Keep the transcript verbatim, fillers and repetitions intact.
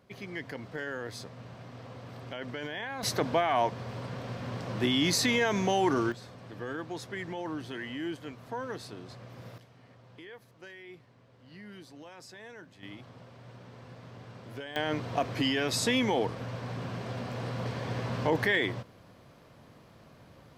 Making a comparison, I've been asked about the E C M motors, the variable speed motors that are used in furnaces, if they use less energy than a P S C motor. Okay.